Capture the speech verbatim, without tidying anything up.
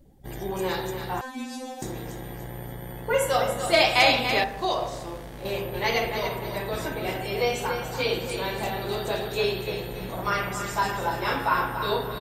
una... Questo se è in percorso, e non è in percorso che l'azienda sta facendo, se non è introdotto al cliente, ormai questo salto l'abbiamo fatto,